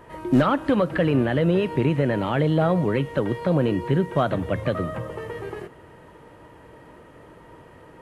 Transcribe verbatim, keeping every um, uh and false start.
நாட்டு மக்களின் நலமே பெரிதென நாளெல்லாம் உழைத்த உத்தமனின் திருப்பாதம் பட்டதும்